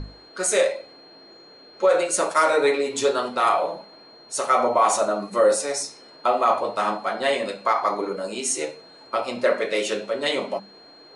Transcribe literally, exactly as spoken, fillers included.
Kasi, pwedeng sa kare-religion ng tao, sa kababasa ng verses, ang mapuntahan pa niya yung nagpapagulo ng isip, ang interpretation pa niya yung